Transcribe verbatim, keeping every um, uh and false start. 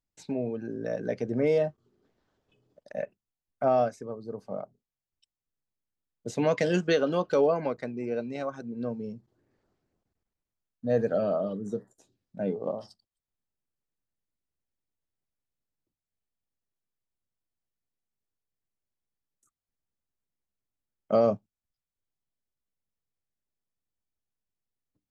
اسمه ال- الأكاديمية. اه سيبها بظروفها. بس هما ما كانوش بيغنوها كواما، كان بيغنيها واحد منهم ايه. نادر، اه اه بالظبط. ايوه اه. اه